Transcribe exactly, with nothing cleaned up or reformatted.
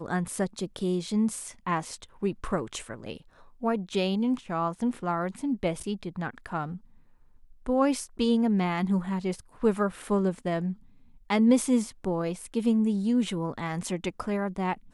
on such occasions asked reproachfully why Jane and Charles and Florence and Bessie did not come. Boyce being a man who had his quiver full of them, and Missus Boyce, giving the usual answer, declared that